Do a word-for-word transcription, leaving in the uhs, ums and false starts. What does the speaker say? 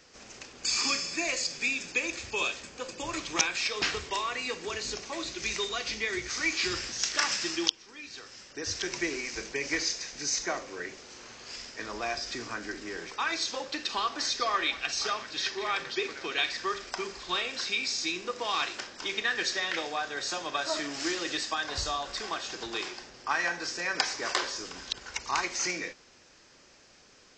Could this be Bigfoot? The photograph shows the body of what is supposed to be the legendary creature stuffed into a freezer. This could be the biggest discovery in the last two hundred years. I spoke to Tom Biscardi, a self-described Bigfoot expert who claims he's seen the body. You can understand, though, why there are some of us who really just find this all too much to believe. I understand the skepticism. I've seen it.